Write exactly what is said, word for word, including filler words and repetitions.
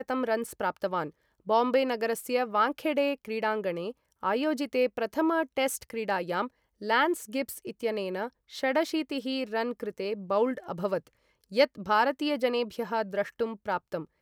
शतं रन्स् प्राप्तवान्, बाम्बे नगरस्य वाङ्खेडे क्रीडाङ्गणे आयोजिते प्रथम टेस्ट् क्रीडायां लान्स् गिब्स् इत्यनेन षडशीतिः रन् कृते बौल्ड् अभवत्, यत् भारतीयजनेभ्यः द्रष्टुं प्राप्तम्।